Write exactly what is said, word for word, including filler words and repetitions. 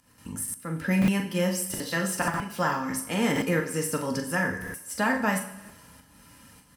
From premium gifts to show-stopping flowers and irresistible desserts. Start by